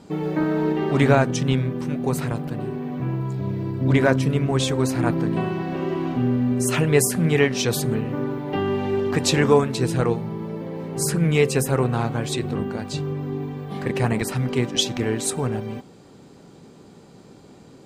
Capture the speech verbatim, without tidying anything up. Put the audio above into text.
우리가 주님 품고 살았더니, 우리가 주님 모시고 살았더니 삶의 승리를 주셨음을 그 즐거운 제사로, 승리의 제사로 나아갈 수 있도록까지 그렇게 하나님께서 함께해 주시기를 소원합니다.